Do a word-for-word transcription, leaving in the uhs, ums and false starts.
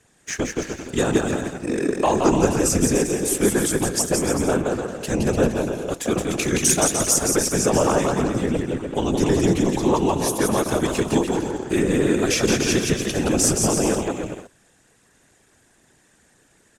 Şu, şu yani e, aldığım nefesini söylemek istemiyorum ben. Kendime atıyorum iki üç saatlik serbest bir zaman ayırıyorum. Onu dilediğim gibi kullanmak istiyorum. Ama tabii ki bu e, aşırı bir şekilde kendimi sıkmalıyım.